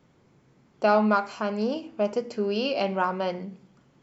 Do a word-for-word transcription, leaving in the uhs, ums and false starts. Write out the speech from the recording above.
Dal Makhani Ratatouille and Ramen